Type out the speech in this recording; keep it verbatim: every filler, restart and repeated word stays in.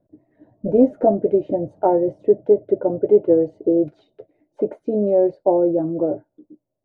These competitions are restricted to competitors aged sixteen years or younger.